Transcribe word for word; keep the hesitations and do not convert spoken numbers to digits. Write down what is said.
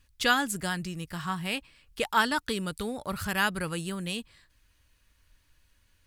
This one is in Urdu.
چارلس گانڈی نے کہا ہے کہ اعلی قیمتوں اور خراب رویوں نے